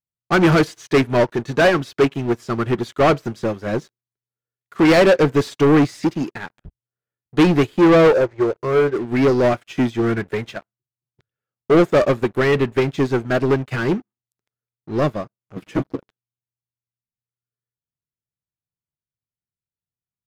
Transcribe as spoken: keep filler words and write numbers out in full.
I'm your host, Steve Malk, and today I'm speaking with someone who describes themselves as creator of the Story City app. Be the hero of your own real-life choose-your-own adventure. Author of The Grand Adventures of Madeleine Kane. Lover of chocolate.